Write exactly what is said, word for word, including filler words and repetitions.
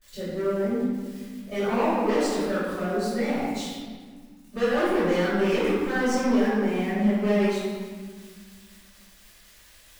to ruin, and all the rest of her clothes matched. But over them the enterprising young man had raised